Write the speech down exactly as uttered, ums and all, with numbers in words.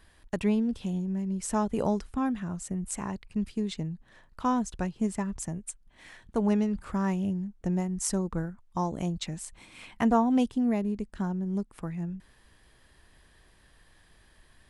A dream came, and he saw the old farmhouse in sad confusion, caused by his absence, the women crying, the men sober, all anxious, and all making ready to come and look for him.